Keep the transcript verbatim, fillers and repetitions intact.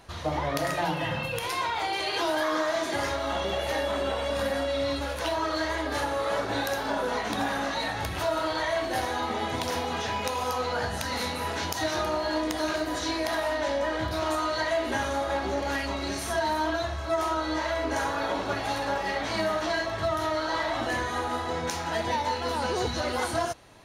Và còn rất là